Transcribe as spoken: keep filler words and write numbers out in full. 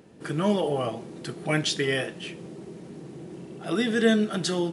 Canola oil to quench the edge. I leave it in until